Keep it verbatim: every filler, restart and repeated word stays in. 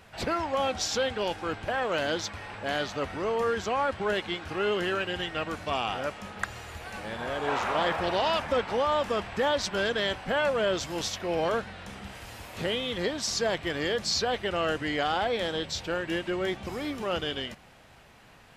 Two-run single for Perez as the Brewers are breaking through here in inning number five. Yep. And that is rifled off the glove of Desmond, and Perez will score. Kane, his second hit, second R B I, and it's turned into a three-run inning.